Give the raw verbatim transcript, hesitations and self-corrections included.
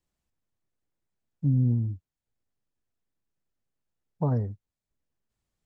うん。はい。